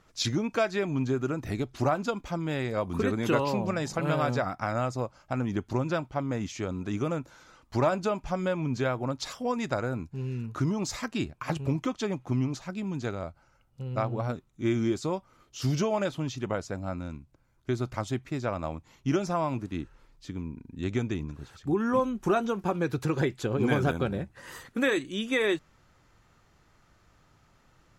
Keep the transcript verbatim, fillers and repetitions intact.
지금까지의 문제들은 되게 불안전 판매가 문제거든요. 그랬죠. 그러니까 충분히 설명하지 네. 않아서 하는 이제 불안전 판매 이슈였는데 이거는 불안전 판매 문제하고는 차원이 다른 음. 금융 사기, 아주 본격적인 음. 금융 사기 문제가 음. 나고에 의해서 수조 원의 손실이 발생하는 그래서 다수의 피해자가 나온 이런 상황들이 지금 예견돼 있는 거죠. 지금. 물론 불안전 판매도 들어가 있죠. 이번 네네네. 사건에. 근데 이게